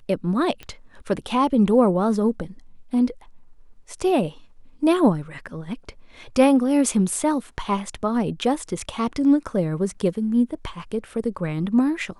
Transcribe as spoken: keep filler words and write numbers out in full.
It might, for the cabin door was open, and... Stay, now I recollect, Danglars himself passed by just as Captain Leclerc was giving me the packet for the Grand Marshal.